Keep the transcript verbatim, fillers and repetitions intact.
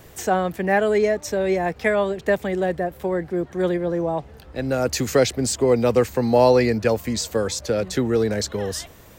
Um, for Natalie yet. So, yeah, Carol definitely led that forward group really, really well. And uh, two freshmen score, another from Molly and Delphi's first. Uh, two really nice goals.